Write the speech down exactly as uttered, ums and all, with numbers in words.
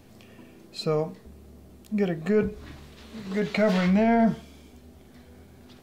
So get a good good covering there.